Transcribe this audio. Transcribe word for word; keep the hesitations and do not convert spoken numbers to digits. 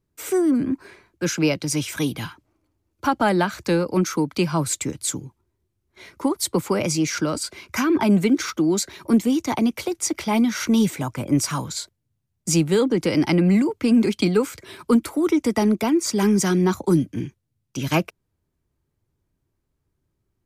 Pfüm, beschwerte sich Frieda. Papa lachte und schob die Haustür zu. Kurz bevor er sie schloss, kam ein Windstoß und wehte eine klitzekleine Schneeflocke ins Haus. Sie wirbelte in einem Looping durch die Luft und trudelte dann ganz langsam nach unten. Direkt